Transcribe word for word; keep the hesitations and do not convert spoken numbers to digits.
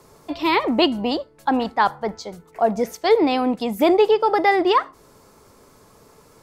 हैं big B Amitabh Bachchan, और जिस फिल्म ने उनकी जिंदगी को बदल दिया